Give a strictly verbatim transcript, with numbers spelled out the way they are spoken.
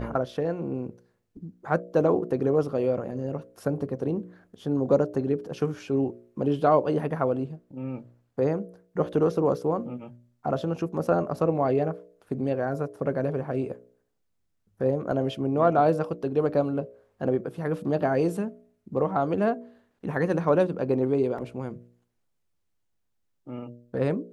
علشان حتى لو تجربة صغيرة. يعني أنا رحت سانت كاترين عشان مجرد تجربة أشوف الشروق، ماليش دعوة بأي حاجة حواليها، امم فاهم؟ رحت الأقصر وأسوان امم علشان أشوف مثلا آثار معينة في دماغي عايز أتفرج عليها في الحقيقة، فاهم؟ أنا مش من النوع اللي امم عايز آخد تجربة كاملة. أنا بيبقى في حاجة في دماغي عايزها بروح أعملها، الحاجات اللي حواليها بتبقى جانبية بقى مش مهم، امم فاهم؟